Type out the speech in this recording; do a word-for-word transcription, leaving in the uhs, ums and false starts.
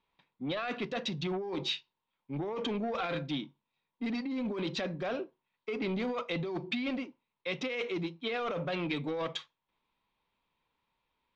nyaaki tati diwooji, gootu ngu ardi, ɗiɗi ɗi ngoni caggal, eɗi ndiwo e dow piindi ete eɗi ƴeewra bange gooto.